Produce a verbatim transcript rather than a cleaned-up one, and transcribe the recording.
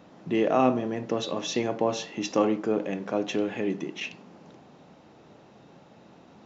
they are mementos of Singapore's historical and cultural heritage